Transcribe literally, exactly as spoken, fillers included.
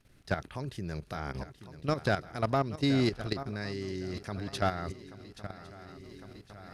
จากท้องถิ่นต่างๆนอกจากอัลบั้มที่ผลิตในกัมพูชา